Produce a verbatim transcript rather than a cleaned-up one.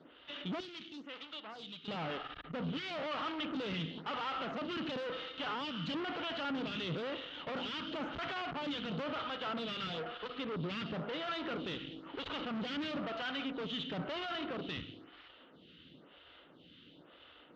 यही मिट्टी से हिंदू भाई निकला है। जब ये हो हम निकले हैं। अब आप तसव्वुर करें कि आप जन्नत में जाने वाले हैं और आपका सगा भाई अगर दोज़ख में जाने वाला है, उसकी वो दुआ करते या नहीं करते? उसको समझाने और बचाने की कोशिश करते या नहीं करते?